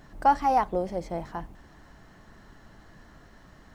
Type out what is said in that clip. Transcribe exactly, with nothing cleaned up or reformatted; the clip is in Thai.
ก็แค่อยากรู้เฉยๆค่ะ